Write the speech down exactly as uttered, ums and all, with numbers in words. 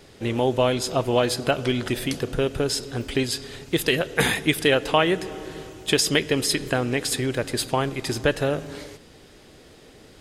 any mobiles, otherwise that will defeat the purpose. And please, if they are, if they are tired, just make them sit down next to you. That is fine. It is better